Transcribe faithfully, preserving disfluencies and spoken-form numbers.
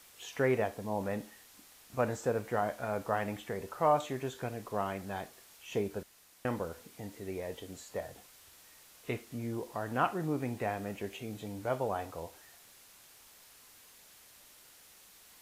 straight at the moment, but instead of dry, uh, grinding straight across, you're just going to grind that shape of the amber into the edge instead. If you are not removing damage or changing bevel angle,